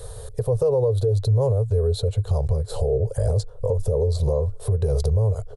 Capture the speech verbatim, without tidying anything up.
If Othello loves Desdemona, there is such a complex whole as Othello's love for Desdemona.